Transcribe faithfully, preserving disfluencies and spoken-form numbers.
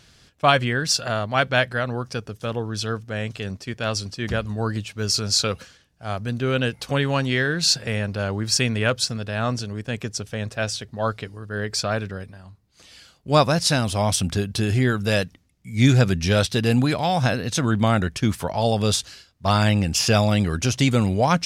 five years. Uh, my background worked at the Federal Reserve Bank in two thousand two, got in the mortgage business. So I've uh, been doing it twenty-one years, and uh, we've seen the ups and the downs, and we think it's a fantastic market. We're very excited right now. Well, that sounds awesome to to hear that you have adjusted, and we all have. It's a reminder, too, for all of us buying and selling or just even watching